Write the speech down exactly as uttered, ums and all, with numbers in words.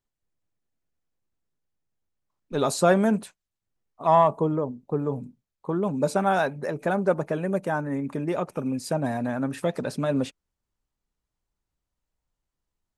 الاساينمنت. اه كلهم كلهم كلهم، بس انا الكلام ده بكلمك يعني يمكن ليه اكتر من سنة، يعني انا مش فاكر اسماء المشاريع.